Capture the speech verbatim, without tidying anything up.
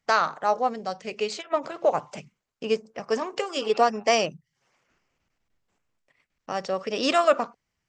"라고 하면 나 되게 실망 클 것 같아. 이게 약간 성격이기도 한데 맞아. 그냥 일억을 받